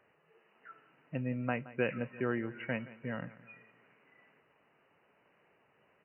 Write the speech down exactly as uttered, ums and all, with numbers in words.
and then make that material transparent.